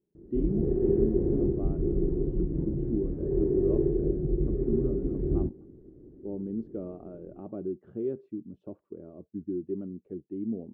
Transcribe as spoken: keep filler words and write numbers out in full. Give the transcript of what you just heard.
Demoscenen, som var en subkultur, der dukkede op, da computeren kom frem, hvor mennesker arbejdede kreativt med software og byggede det, man kaldte demoer.